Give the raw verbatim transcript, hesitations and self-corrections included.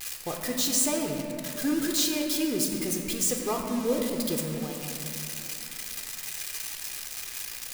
What could she say? Whom could she accuse because a piece of rotten wood had given way?